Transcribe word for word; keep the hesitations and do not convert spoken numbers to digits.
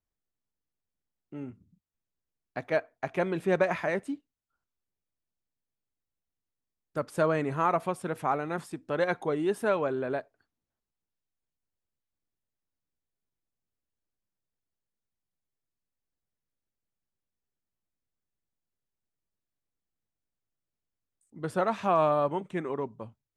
امم أك... اكمل فيها باقي حياتي؟ طب ثواني، هعرف اصرف على نفسي بطريقة كويسة ولا لا؟ بصراحة ممكن اوروبا.